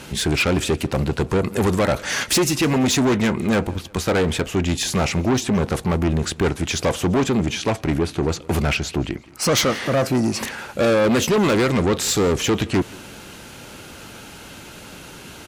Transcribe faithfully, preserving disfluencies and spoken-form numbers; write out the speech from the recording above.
и совершали всякие там ДТП во дворах. Все эти темы мы сегодня постараемся обсудить с нашим гостем. Это автомобильный эксперт Вячеслав Субботин. Вячеслав, приветствую вас в нашей студии. Саша, рад видеть. Начнем, наверное, вот с все-таки